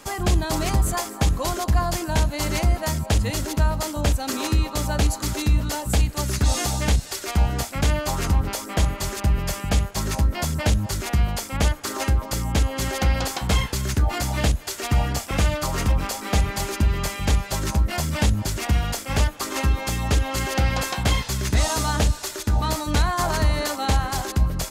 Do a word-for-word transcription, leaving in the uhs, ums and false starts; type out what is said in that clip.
Era una mesa colocada en la vereda, se juntaban los amigos a discutir la situación.